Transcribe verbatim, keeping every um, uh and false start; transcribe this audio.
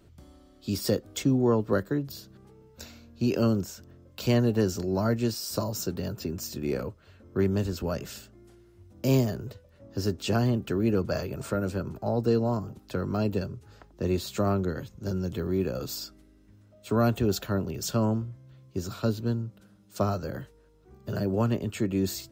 He set two world records. He owns Canada's largest salsa dancing studio, where he met his wife, and has a giant Dorito bag in front of him all day long to remind him that he's stronger than the Doritos. Toronto is currently his home. He's a husband, father, and I want to introduce